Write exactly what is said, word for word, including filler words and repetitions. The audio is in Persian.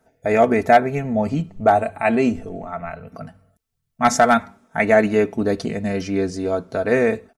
و یا بهتر بگیم محیط بر علیه او عمل میکنه. مثلا اگر یک کودکی انرژی زیاد داره